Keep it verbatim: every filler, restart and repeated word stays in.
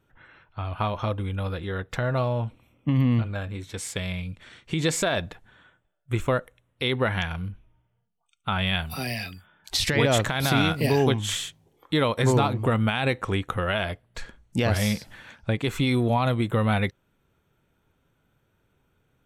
Uh, how how do we know that you're eternal? Mm-hmm. And then he's just saying, he just said, before Abraham, I am. I am. Straight which up. Kinda, yeah. Which, you know, is Boom. Not grammatically correct. Yes. Right? Like, if you want to be grammatically